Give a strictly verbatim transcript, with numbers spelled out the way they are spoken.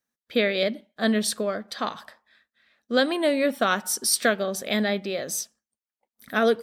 period, underscore talk. Let me know your thoughts, struggles, and ideas. I look